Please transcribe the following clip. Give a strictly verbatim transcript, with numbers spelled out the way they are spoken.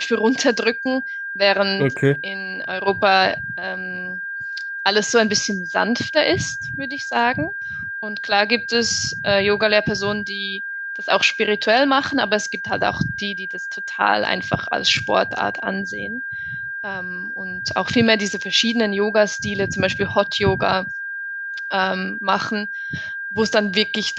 für runterdrücken, während okay. in Europa ähm, alles so ein bisschen sanfter ist, würde ich sagen. Und klar gibt es äh, Yoga-Lehrpersonen, die das auch spirituell machen, aber es gibt halt auch die, die das total einfach als Sportart ansehen. Ähm, und auch viel mehr diese verschiedenen Yoga-Stile, zum Beispiel Hot Yoga, ähm, machen, wo es dann wirklich